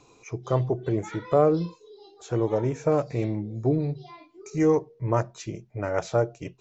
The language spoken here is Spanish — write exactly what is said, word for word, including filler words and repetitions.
Su campus principal se localiza en Bunkyo-machi, Nagasaki.